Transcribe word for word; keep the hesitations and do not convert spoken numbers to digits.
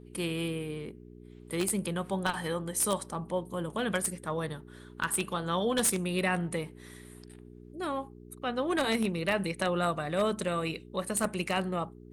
que te dicen que no pongas de dónde sos tampoco, lo cual me parece que está bueno. Así cuando uno es inmigrante, no, cuando uno es inmigrante y está de un lado para el otro y, o estás aplicando a